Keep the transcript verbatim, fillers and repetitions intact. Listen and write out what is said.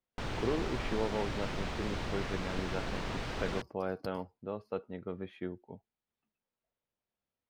Król usiłował z zamkniętymi spojrzeniami zachęcić swego poetę do ostatniego wysiłku.